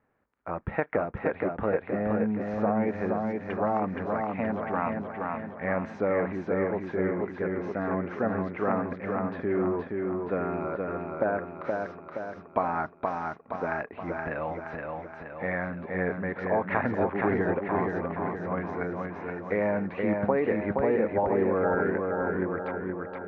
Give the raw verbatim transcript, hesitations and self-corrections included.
a pickup that he put inside his drum, his like hand drum, and so he's able to get the sound from his drum into the back box that he built, and it makes all kinds of weird, weird noises. And he played it. He played it while we were we were we were.